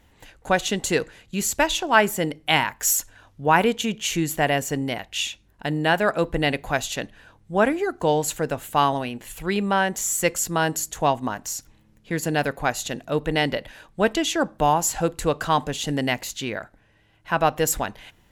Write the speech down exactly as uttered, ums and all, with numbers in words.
Question two, you specialize in X. Why did you choose that as a niche? Another open-ended question. What are your goals for the following three months, six months, twelve months? Here's another question, open-ended. What does your boss hope to accomplish in the next year? How about this one?